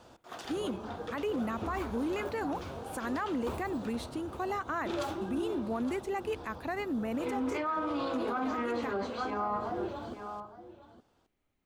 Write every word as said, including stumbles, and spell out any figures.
ᱛᱷᱤᱢ ᱟᱹᱰᱤ ᱱᱟᱯᱟᱭ ᱦᱩᱭ ᱞᱮᱱ ᱨᱮᱦᱚᱸ ᱥᱟᱱᱟᱢ ᱞᱮᱠᱟᱱ ᱵᱤᱥᱨᱤᱝᱠᱷᱚᱞᱟ ᱟᱨ ᱵᱤᱱ ᱵᱚᱱᱫᱮᱡ ᱞᱟᱹᱜᱤᱫ ᱟᱠᱷᱲᱟ ᱨᱮᱱ ᱢᱮᱱᱮᱡᱟᱨ ᱪᱮᱛᱟᱱ